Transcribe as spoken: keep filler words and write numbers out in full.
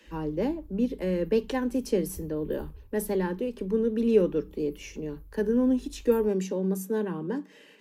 halde bir e, beklenti içerisinde oluyor. Mesela diyor ki bunu biliyordur diye düşünüyor. Kadın onu hiç görmemiş olmasına rağmen